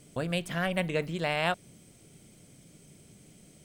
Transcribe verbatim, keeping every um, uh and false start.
โอ้ยไม่ใช่นั่นเดือนที่แล้ว